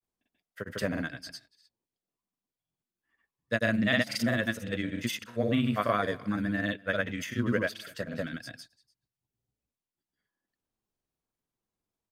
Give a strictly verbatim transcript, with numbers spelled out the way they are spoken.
for ten minutes. Then the next minutes I do just twenty-five on the minute, but I do two reps for ten minutes.